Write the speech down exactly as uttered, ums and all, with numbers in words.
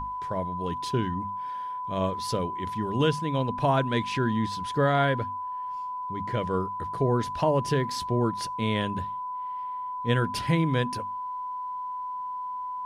probably too. Uh, so if you're listening on the pod, make sure you subscribe. We cover, of course, politics, sports, and entertainment